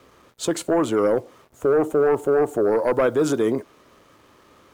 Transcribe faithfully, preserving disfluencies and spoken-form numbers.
six four zero, four four four four or by visiting